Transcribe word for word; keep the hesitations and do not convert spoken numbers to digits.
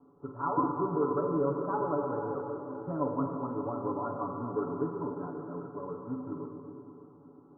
To power Bloomberg Radio, satellite radio, channel one twenty-one relies on Bloomberg original sound, you know, as well as YouTube.